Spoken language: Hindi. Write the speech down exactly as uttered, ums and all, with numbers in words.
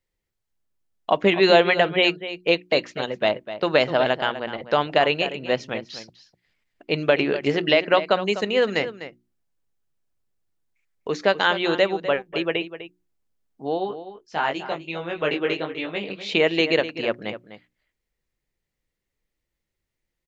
और फिर भी गवर्नमेंट हमसे एक, एक टैक्स ना ले पाए, तो वैसा वाला काम करना है। तो हम करेंगे इन्वेस्टमेंट्स इन बड़ी, जैसे ब्लैक रॉक कंपनी सुनी है तुमने? उसका काम ये होता है, वो बड़ी बड़ी वो सारी कंपनियों में, बड़ी बड़ी कंपनियों में एक शेयर लेके रखती है अपने।